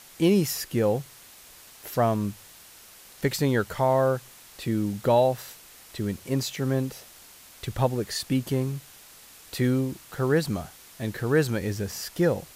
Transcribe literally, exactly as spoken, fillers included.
any skill, from fixing your car to golf to an instrument to public speaking to charisma. And charisma is a skill.